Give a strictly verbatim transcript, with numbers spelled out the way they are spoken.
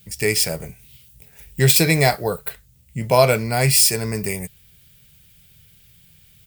It's day seven. You're sitting at work. You bought a nice cinnamon Danish.